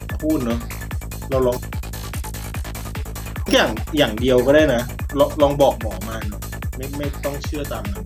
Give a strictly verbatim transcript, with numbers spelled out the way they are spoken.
พูดเนาะเราลองอย่างอย่างเดียวก็ได้นะลองลองบอกหมอมาเนาะไม่ไม่ต้องเชื่อตามนั้น